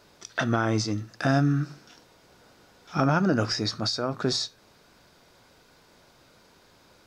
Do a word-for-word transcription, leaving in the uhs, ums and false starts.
Amazing. Um, I'm having a look at this myself because